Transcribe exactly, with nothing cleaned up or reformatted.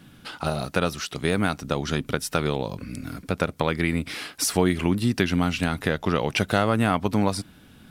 A teraz už to vieme a teda už aj predstavil Peter Pellegrini svojich ľudí, takže máš nejaké akože očakávania a potom vlastne